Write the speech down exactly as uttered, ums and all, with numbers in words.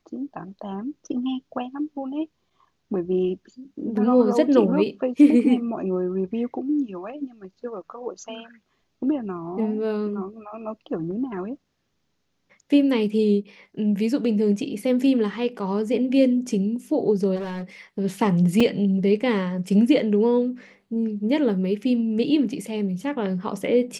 chín tám tám, chị nghe quen lắm luôn ấy. Bởi vì Đúng lâu rồi, lâu rất chị lướt nổi. Facebook nên mọi người review cũng nhiều ấy, nhưng mà chưa có cơ hội xem. Không biết là nó Vâng. nó nó nó kiểu như nào ấy. Phim này thì ừm, ví dụ bình thường chị xem phim là hay có diễn viên chính phụ rồi là phản diện với cả chính diện đúng không? Ừm, Nhất là mấy phim Mỹ mà chị xem thì chắc là họ sẽ chia